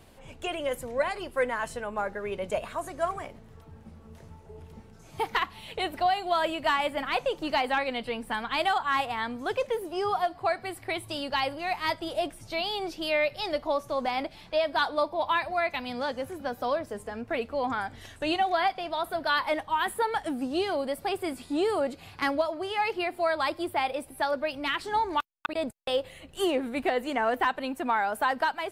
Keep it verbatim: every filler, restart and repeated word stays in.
getting us ready for National Margarita Day. How's it going? It's going well, you guys, and I think you guys are going to drink some. I know I am. Look at this view of Corpus Christi, you guys. We are at the Exchange here in the Coastal Bend. They have got local artwork. I mean, look, this is the solar system. Pretty cool, huh? But you know what? They've also got an awesome view. This place is huge, and what we are here for, like you said, is to celebrate National Margarita Day Eve, because, you know, it's happening tomorrow. So I've got my